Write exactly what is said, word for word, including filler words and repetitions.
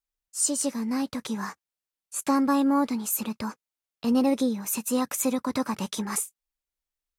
指示がないときは、スタンバイモードにすると、エネルギーを節約することができます。